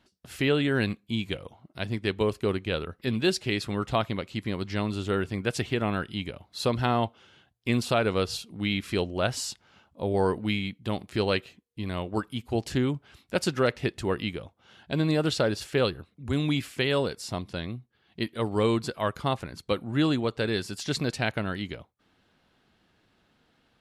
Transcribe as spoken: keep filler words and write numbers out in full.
failure and ego. I think they both go together. In this case, when we're talking about keeping up with Joneses or everything, that's a hit on our ego. Somehow inside of us, we feel less, or we don't feel like, you know, we're equal to. That's a direct hit to our ego. And then the other side is failure. When we fail at something, it erodes our confidence. But really what that is, it's just an attack on our ego.